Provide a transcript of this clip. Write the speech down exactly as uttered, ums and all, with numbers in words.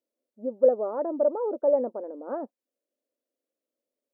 இவ்வளவு ஆடம்பரமா ஒரு கல்யாணம் பண்ணணுமா?